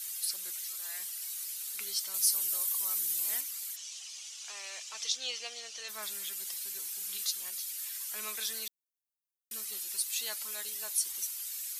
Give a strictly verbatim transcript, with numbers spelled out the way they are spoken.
osoby, które gdzieś tam są dookoła mnie. A też nie jest dla mnie na tyle ważne, żeby to wtedy upubliczniać. Ale mam wrażenie, że no wiecie, to sprzyja polaryzacji. To jest